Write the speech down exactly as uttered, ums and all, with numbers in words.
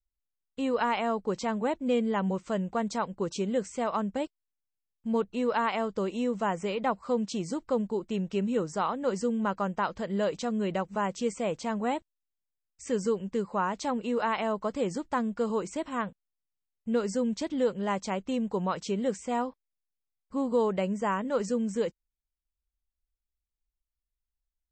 u a lờ của trang web nên là một phần quan trọng của chiến lược ét e o on page. Một u a lờ tối ưu và dễ đọc không chỉ giúp công cụ tìm kiếm hiểu rõ nội dung mà còn tạo thuận lợi cho người đọc và chia sẻ trang web. Sử dụng từ khóa trong u a lờ có thể giúp tăng cơ hội xếp hạng. Nội dung chất lượng là trái tim của mọi chiến lược ét e o. Google đánh giá nội dung dựa